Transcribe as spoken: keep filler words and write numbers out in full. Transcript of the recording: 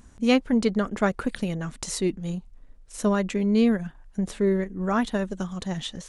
The apron did not dry quickly enough to suit me, so I drew nearer and threw it right over the hot ashes.